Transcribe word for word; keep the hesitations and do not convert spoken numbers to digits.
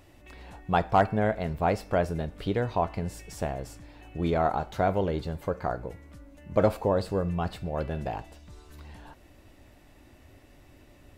My partner and Vice President Peter Hawkins says we are a travel agent for cargo. But of course, we're much more than that.